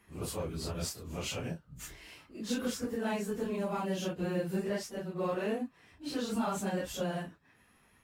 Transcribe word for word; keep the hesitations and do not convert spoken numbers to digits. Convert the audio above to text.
Wrocławiu zamiast w Warszawie? Grzegorz Schetyna jest zdeterminowany, żeby wygrać te wybory. Myślę, że znalazł najlepsze